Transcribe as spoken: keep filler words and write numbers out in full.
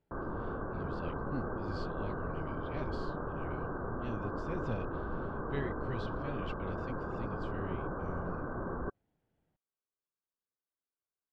And I was like, hmm, is this still live? And he goes, yes. And I go, yeah, that's, that's a very crisp finish, but I think the thing that's very, um,